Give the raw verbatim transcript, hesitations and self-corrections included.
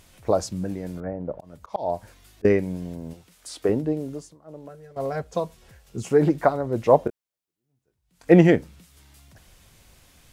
plus million rand on a car, then spending this amount of money on a laptop is really kind of a drop. Anywho,